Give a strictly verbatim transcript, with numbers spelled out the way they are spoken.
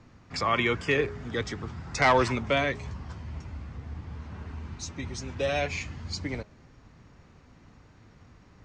Audio kit. You got your towers in the back, speakers in the dash. Speaking of